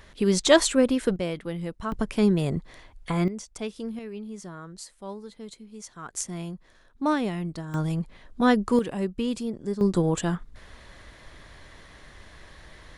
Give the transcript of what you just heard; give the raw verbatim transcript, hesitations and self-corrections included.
He was just ready for bed when her papa came in, and, taking her in his arms, folded her to his heart, saying, "My own darling, my good, obedient little daughter."